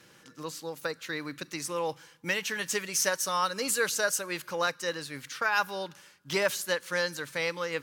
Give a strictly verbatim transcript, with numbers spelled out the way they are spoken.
this little fake tree. We put these little miniature nativity sets on, and these are sets that we've collected as we've traveled, gifts that friends or family have